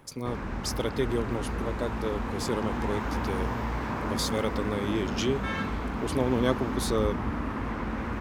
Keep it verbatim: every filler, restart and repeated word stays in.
На стратегия относно това как да класираме проектите в сферата на И Ес Джи. Основно няколко са